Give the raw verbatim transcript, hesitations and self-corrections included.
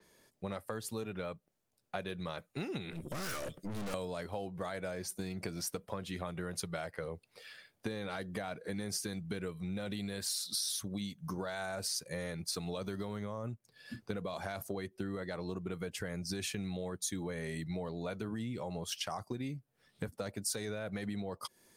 when I first lit it up, I did my, mm, wow, you know, like whole Bright Eyes thing because it's the punchy Honduran tobacco. Then I got an instant bit of nuttiness, sweet grass, and some leather going on. Then about halfway through, I got a little bit of a transition more to a more leathery, almost chocolatey, if I could say that, maybe more